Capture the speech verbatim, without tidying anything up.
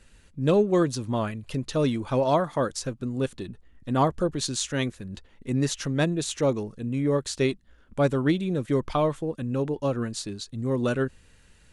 No words of mine can tell you how our hearts have been lifted and our purposes strengthened in this tremendous struggle in New York State by the reading of your powerful and noble utterances in your letter